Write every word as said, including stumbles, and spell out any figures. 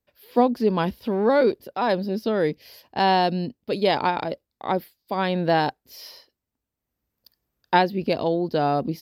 frogs in my throat. I'm so sorry. Um, but yeah, I, I, I find that as we get older, we